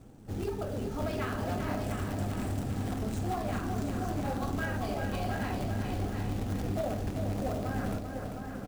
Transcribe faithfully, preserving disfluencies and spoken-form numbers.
ที่คนอื่นเข้าไปด่าแล้วค่ะด่าแล้วค่ะเขาช่วยอ่ะคือโหดมากๆเลย